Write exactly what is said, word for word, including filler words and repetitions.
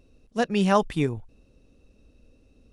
Let me help you.